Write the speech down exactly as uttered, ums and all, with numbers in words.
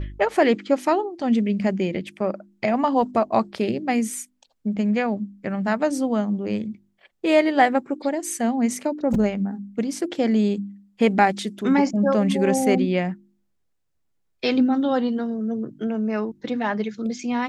Eu falei, porque eu falo num tom de brincadeira. Tipo, é uma roupa ok, mas, entendeu? Eu não tava zoando ele. E ele leva pro coração, esse que é o problema. Por isso que ele rebate tudo Mas com um tom de eu. grosseria. Ele mandou ali no, no, no meu privado. Ele falou assim: ah,